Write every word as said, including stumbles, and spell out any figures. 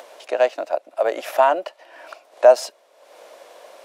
gerechnet hatten. Aber ich fand, dass